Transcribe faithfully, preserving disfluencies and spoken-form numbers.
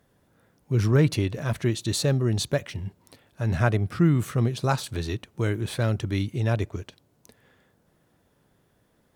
was rated after its December inspection and had improved from its last visit where it was found to be inadequate.